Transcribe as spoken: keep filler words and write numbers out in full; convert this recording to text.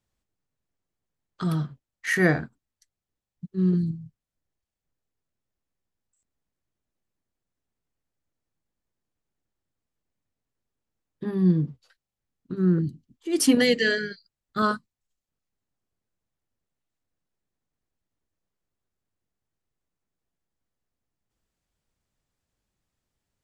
啊，是，嗯嗯嗯，剧情类的啊，